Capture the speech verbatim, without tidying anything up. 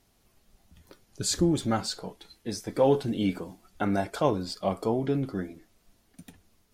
The school's mascot is the Golden Eagle and their colors are gold and green.